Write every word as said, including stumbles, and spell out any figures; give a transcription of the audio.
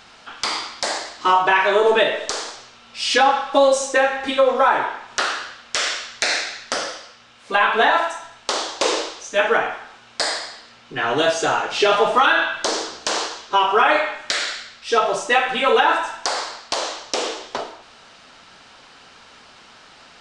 Hop back a little bit. Shuffle, step, peel right. Flap left, step right. Now left side. Shuffle front, hop right, shuffle, step, heel left.